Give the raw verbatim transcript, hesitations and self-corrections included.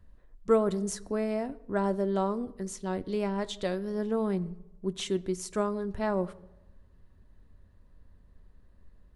Broad and square, rather long and slightly arched over the loin, which should be strong and powerful.